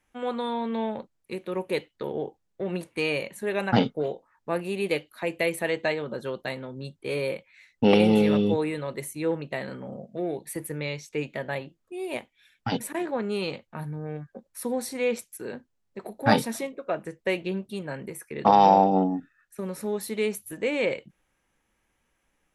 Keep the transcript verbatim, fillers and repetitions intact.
物の、えっと、ロケットを、を見て、それがなんはい。かこう、輪切りで解体されたような状態のを見て、えで、エンジンはこういー、うのですよみたいなのを説明していただいて、ではい。最後にあの総司令室で、ここはい。は写真とか絶対現金なんですけれあども、ー、その総司令室で